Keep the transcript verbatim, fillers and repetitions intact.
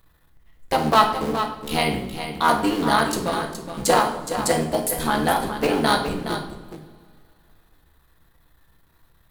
ਤੰਬਾਕੂ, ਖੈਰ ਆਦਿ ਨਾਚ ਜਾਂ ਜਨਤਕ ਸਥਾਨਾਂ ਉੱਤੇ ਨਾ ਪੀਣਾ।